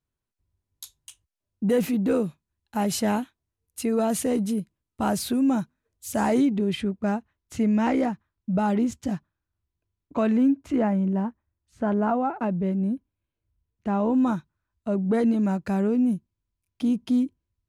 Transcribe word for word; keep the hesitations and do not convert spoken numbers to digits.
Davido, Asa, Tiwa Savage, Pasuma, Saheed Òṣùpá, Timaya, Barrister, Kollington Ayinla, Salawa Àbẹ̀ní, Tahoma, Ọ̀gbẹ́ni Macaroni, Kiki